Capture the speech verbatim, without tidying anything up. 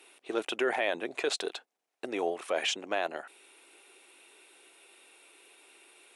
He lifted her hand and kissed it in the old-fashioned manner.